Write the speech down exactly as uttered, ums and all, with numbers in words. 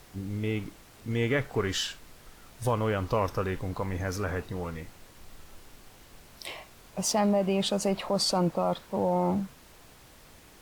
még, még ekkor is van olyan tartalékunk, amihez lehet nyúlni. A szenvedés az egy hosszantartó